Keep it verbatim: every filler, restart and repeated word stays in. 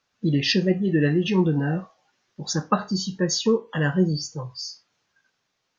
Il est chevalier de la Légion d'honneur pour sa participation à la Résistance.